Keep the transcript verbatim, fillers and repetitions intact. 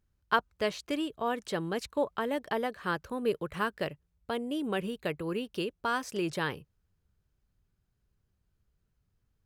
अब तश्तरी और चम्मच को अलग अलग हाथों में उठाकर पन्नी मढ़ी कटोरी के पास ले जाएँ।